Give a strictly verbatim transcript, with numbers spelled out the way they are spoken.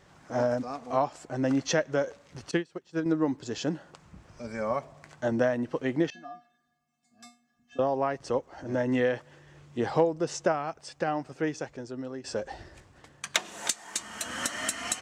um, off, and then you check that the two switches are in the run position. There they are. And then you put the ignition on, so all light up, and then you you hold the start down for three seconds and release it.